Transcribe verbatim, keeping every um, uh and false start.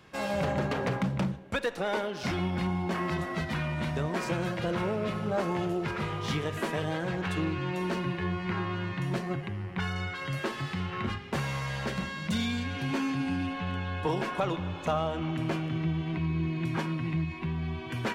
Peut-être un jour, dans un ballon là-haut, j'irai faire un tour. Dis pourquoi l'automne